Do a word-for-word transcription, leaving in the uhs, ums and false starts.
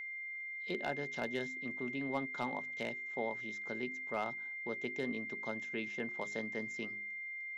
eight other charges including one count of theft for his colleague's bra were taken into consideration for sentencing